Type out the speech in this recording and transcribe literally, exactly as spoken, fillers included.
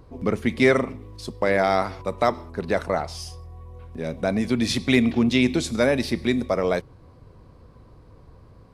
berpikir supaya tetap kerja keras. Ya, dan itu disiplin, kunci itu sebenarnya disiplin pada life.